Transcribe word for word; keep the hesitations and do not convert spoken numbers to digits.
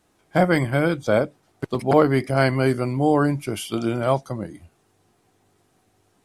Having heard that, the boy became even more interested in alchemy.